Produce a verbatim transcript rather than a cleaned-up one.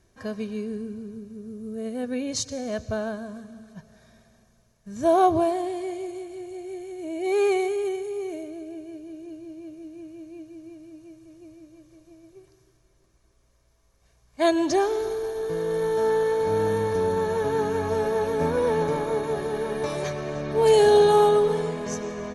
of you every step of the way. And I